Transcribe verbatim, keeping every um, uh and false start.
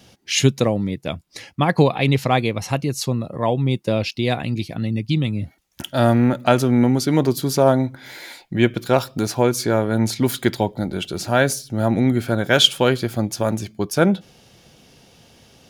Schüttraummeter. Marco, eine Frage. Was hat jetzt so ein Raummeter-Steher eigentlich an Energiemenge? Ähm, also man muss immer dazu sagen, wir betrachten das Holz ja, wenn es luftgetrocknet ist. Das heißt, wir haben ungefähr eine Restfeuchte von zwanzig Prozent.